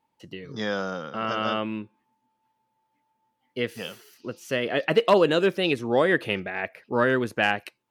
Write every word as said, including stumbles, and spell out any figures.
to do. Yeah. Um, if yeah. let's say, I, I think. Oh, another thing is Royer came back. Royer was back